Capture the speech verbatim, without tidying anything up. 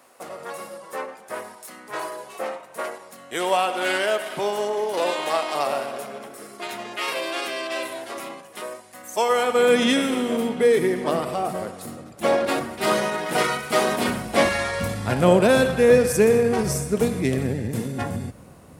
You are the apple of my eye. Forever you be my heart. I know that this is the beginning